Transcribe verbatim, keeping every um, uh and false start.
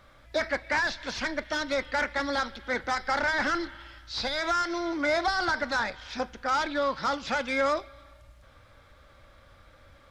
एक कैस्ट संगतां दे कर कमलां विच भेटा कर रहे हैं। सेवा नूं मेवा लगदा है। सत्कारयोग खालसा जीओ,